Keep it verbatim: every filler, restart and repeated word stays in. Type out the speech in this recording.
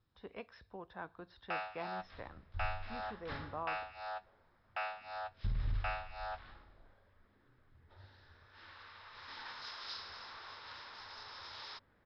to export our goods to Afghanistan due to the embargo.